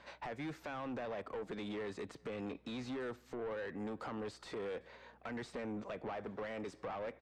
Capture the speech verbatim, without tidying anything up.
Have you found that like over the years it's been easier for newcomers to understand like why the brand is Brolic